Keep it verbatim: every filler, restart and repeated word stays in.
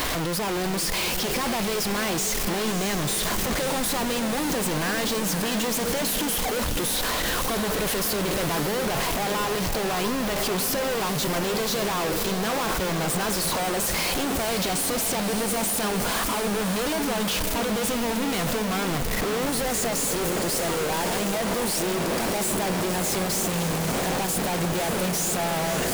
Os alunos que cada vez mais leem menos porque consomem muitas imagens, vídeos e textos curtos. Como professora e pedagoga, ela alertou ainda que o celular, de maneira geral e não apenas nas escolas, impede a sociabilização, algo relevante para o desenvolvimento humano. O uso excessivo do celular tem reduzido a capacidade de raciocínio, capacidade de atenção,